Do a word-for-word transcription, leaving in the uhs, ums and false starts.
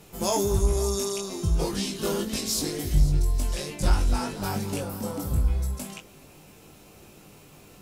mọ́ o. Orí ló ní ṣe ẹ̀dá láláyọ̀ mọ́.